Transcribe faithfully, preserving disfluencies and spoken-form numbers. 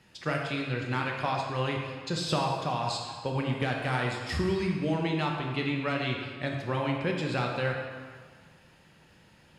stretching. There's not a cost really to soft toss, but when you've got guys truly warming up and getting ready and throwing pitches out there,